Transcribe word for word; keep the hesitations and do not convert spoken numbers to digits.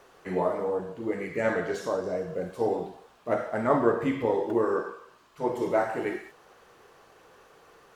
anyone or do any damage as far as I've been told, but a number of people were told to evacuate